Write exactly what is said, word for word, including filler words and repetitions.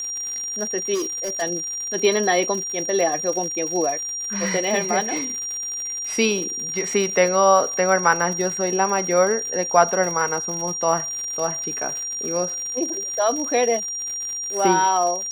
no sé si están, no tienen nadie con quien pelearse o con quien jugar. ¿Vos tenés hermanos? Sí, yo, sí, tengo, tengo hermanas. Yo soy la mayor de cuatro hermanas. Somos todas, todas chicas. ¿Y vos? Sí, todas mujeres. Sí. Wow.